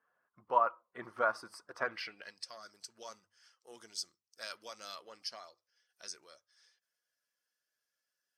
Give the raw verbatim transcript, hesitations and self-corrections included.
but invest its attention and time into one organism, uh, one uh, one child, as it were.